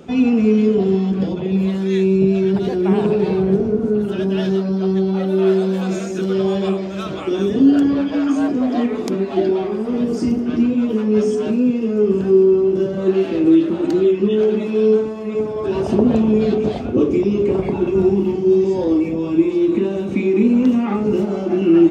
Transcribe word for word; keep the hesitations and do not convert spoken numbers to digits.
وتلك حدود الله وللكافرين عذاب